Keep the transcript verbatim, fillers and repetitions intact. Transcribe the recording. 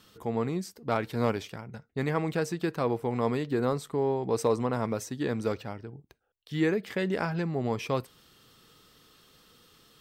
کمونیست برکنارش کردن. یعنی همون کسی که توافقنامه گدانسک رو با سازمان همبستگی امضا کرده بود. گیرک خیلی اهل مماشات